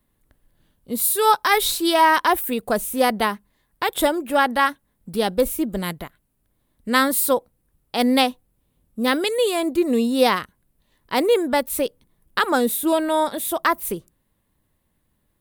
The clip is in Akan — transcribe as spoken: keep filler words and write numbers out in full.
Nsuo ahwea afiri Kwasiada atwam dwoada de abesi Benada. Nanso, ene, Nyame ne yɛn di no yie a, anim bɛte ama nsuo no nso ate.